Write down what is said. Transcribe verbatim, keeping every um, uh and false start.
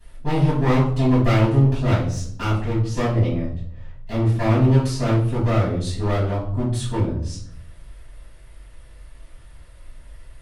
We have worked in abandoned place after examining it and finding it safe for those who are not good swimmers.